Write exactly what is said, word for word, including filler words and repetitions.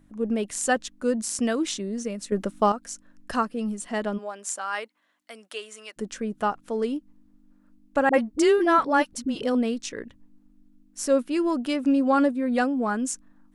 would make such good snowshoes," answered the fox, cocking his head on one side and gazing at the tree thoughtfully. "But I do not like to be ill-natured. So if you will give me one of your young ones,